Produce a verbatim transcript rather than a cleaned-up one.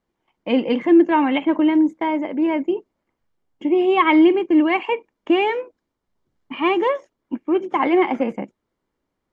ال- الخدمة العملاء اللي احنا كلنا بنستهزأ بيها دي، شوفي هي علمت الواحد كام حاجة المفروض يتعلمها أساسا.